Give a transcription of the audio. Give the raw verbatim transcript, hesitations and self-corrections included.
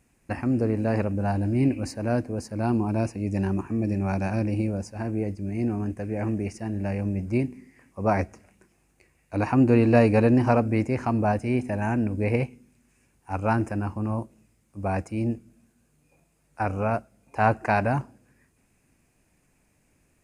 Alhamdulillahi rabbil alamin, wassalatu wassalamu ala sayyidina Muhammadin wa ala alihi wa sahbihi ajma'in wa man tabi'ahum bi ihsan ila yawmiddin wa ba'd. Alhamdulillahi galanni rabbiti khambati tanan nugahe arran tanahuno batin arra takkada